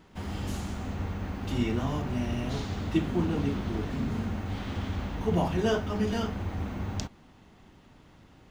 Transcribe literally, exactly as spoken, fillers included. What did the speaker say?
กี่รอบแล้วที่พูดเรื่องนี้กับตัวพี่ครูบอกให้เลิกก็ไม่เลิก